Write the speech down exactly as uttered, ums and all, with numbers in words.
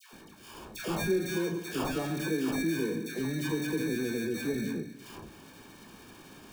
Estos están producidos en un corto periodo de tiempo.